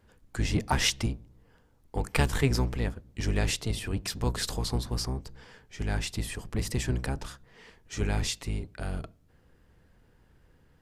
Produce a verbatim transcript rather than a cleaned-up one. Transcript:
que j'ai acheté en quatre exemplaires. Je l'ai acheté sur Xbox trois cent soixante, je l'ai acheté sur PlayStation quatre, je l'ai acheté euh,